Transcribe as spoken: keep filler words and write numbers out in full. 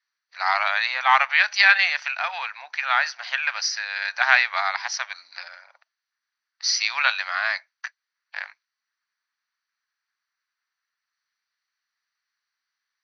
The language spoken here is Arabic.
العر هي العربيات يعني في الأول ممكن لو عايز محل، بس ده هيبقى على حسب ال السيولة اللي معاك، فاهم؟